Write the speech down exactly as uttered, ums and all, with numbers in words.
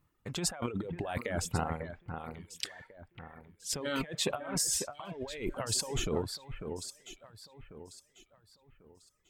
and just having a good black ass time. Um, so yeah. catch us. Oh wait, our socials. Our socials. Our socials.